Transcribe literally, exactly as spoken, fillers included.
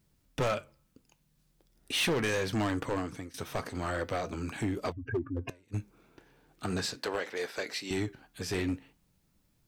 But surely there's more important things to fucking worry about than who other people are dating, unless it directly affects you, as in